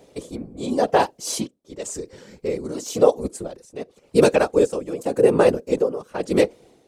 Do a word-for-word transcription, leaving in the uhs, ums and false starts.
新潟漆器です。えー、漆の器ですね。今からおよそよんひゃくねんまえの江戸の初め、